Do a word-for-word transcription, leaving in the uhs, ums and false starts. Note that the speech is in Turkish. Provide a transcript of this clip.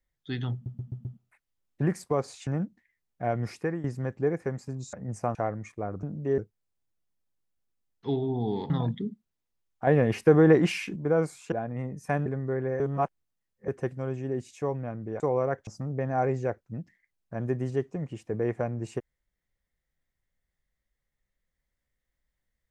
Duydum. Flixbus Çin'in e, müşteri hizmetleri temsilcisi insan çağırmışlardı diye. Oo, ne oldu? Aynen işte böyle iş biraz şey, yani sen benim böyle e, teknolojiyle iç içe olmayan bir olarak beni arayacaktın. Ben de diyecektim ki işte beyefendi şey